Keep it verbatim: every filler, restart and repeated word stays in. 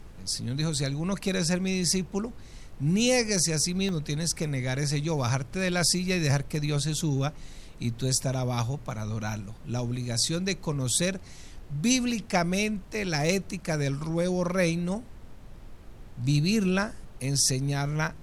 El Señor dijo, si alguno quiere ser mi discípulo, niéguese a sí mismo, tienes que negar ese yo, bajarte de la silla y dejar que Dios se suba y tú estar abajo para adorarlo. La obligación de conocer bíblicamente la ética del nuevo reino, vivirla, enseñarla